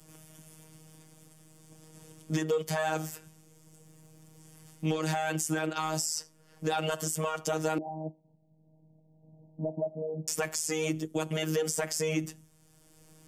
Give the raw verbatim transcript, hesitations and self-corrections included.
We don't have more hands than us. They are not smarter than us. But what made them succeed? What made them succeed?